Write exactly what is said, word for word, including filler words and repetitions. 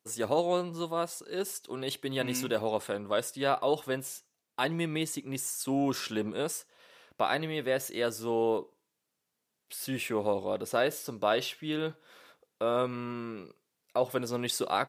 dass es ja Horror und sowas ist und ich bin ja mhm. nicht so der Horrorfan, weißt du ja, auch wenn es anime-mäßig nicht so schlimm ist. Bei Anime wäre es eher so Psycho-Horror. Das heißt zum Beispiel, ähm, auch wenn es noch nicht so arg